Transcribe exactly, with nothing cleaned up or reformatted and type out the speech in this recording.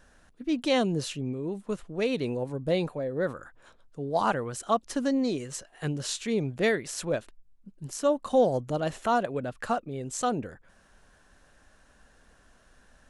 We began this remove with wading over Banquo River. The water was up to the knees, and the stream very swift, and so cold that I thought it would have cut me in sunder.